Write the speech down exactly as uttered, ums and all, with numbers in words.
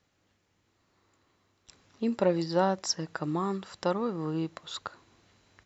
импровизация команд второй выпуск